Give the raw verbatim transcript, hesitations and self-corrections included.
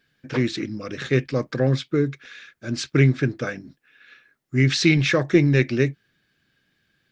in Marigetla, Transburg, and Springfontein. We've seen shocking neglect